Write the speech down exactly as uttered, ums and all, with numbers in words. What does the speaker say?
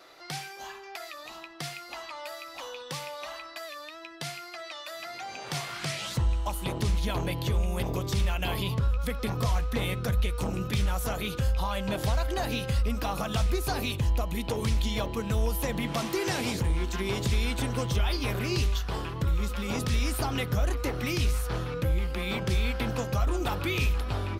असली दुनिया में क्यों इनको जीना नहीं, विक्टिम कार्ड प्ले करके खून पीना सही। हाँ इनमें फर्क नहीं, इनका गलत भी सही, तभी तो इनकी अपनों से भी बनती नहीं। रीच रीच रीच इनको चाहिए रीच, प्लीज प्लीज प्लीज सामने करते प्लीज। बीट बीट बीट इनको करूंगा बीट,